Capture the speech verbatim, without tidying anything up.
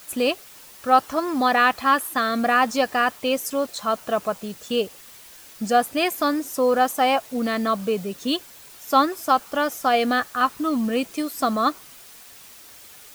ले प्रथम मराठा साम्राज्यका तेस्रो छत्रपति थिए, जसले सन् सोह्र सय उनानब्बेदेखि सन् सत्र सयमा आफ्नो मृत्युसम्म